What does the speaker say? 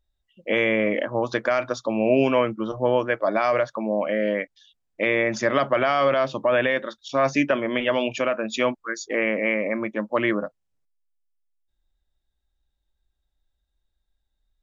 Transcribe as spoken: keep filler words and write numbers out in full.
eh, juegos de cartas como uno, incluso juegos de palabras como eh, eh, encierra la palabra, sopa de letras, cosas así, también me llama mucho la atención pues eh, eh, en mi tiempo libre.